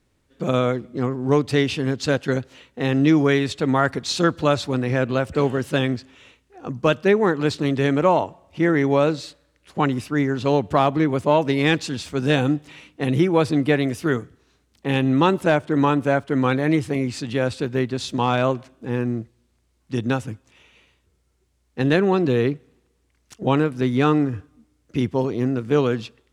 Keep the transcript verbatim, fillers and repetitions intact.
uh, you know, rotation, et cetera, and new ways to market surplus when they had leftover things. But they weren't listening to him at all. Here he was, twenty-three years old probably, with all the answers for them, and he wasn't getting through. And month after month after month, anything he suggested, they just smiled and did nothing. And then one day, one of the young people in the village